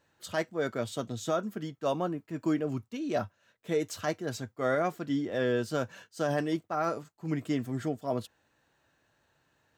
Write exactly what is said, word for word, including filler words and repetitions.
træk, hvor jeg gør sådan og sådan, fordi dommerne kan gå ind og vurdere, kan et træk lade sig gøre, fordi øh, så, så han ikke bare kommunikerer information frem og